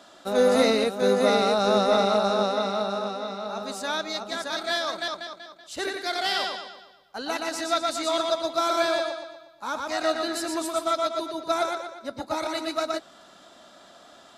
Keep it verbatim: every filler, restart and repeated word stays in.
एक बार साहब ये क्या कर रहे हो? शिर्क कर रहे हो, अल्लाह के सिवा किसी और को पुकार रहे हो। आप कह रहे हो दिल से मुस्तफा को तू पुकार, ये पुकारने की बात है।